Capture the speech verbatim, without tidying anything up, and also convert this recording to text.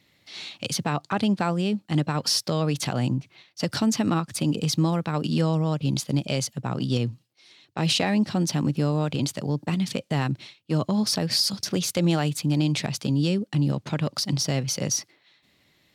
It's about adding value and about storytelling. So content marketing is more about your audience than it is about you. By sharing content with your audience that will benefit them, you're also subtly stimulating an interest in you and your products and services.